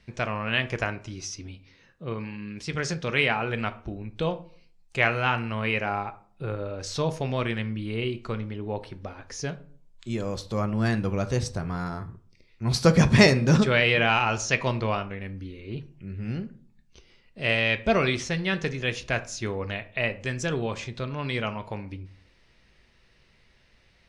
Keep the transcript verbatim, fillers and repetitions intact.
non neanche tantissimi. Um, si presentò Ray Allen, appunto, che all'anno era uh, sophomore in N B A con i Milwaukee Bucks. Io sto annuendo con la testa, ma non sto capendo. Cioè era al secondo anno in N B A. Mm-hmm. Eh, però l'insegnante di recitazione e Denzel Washington non erano convinti.